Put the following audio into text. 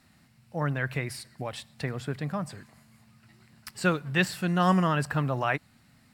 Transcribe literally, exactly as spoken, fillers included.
or in their case, watch Taylor Swift in concert. So this phenomenon has come to light.